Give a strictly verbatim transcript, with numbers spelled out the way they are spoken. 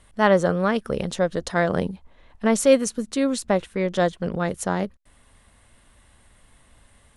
"That is unlikely," interrupted Tarling, "and I say this with due respect for your judgment, Whiteside.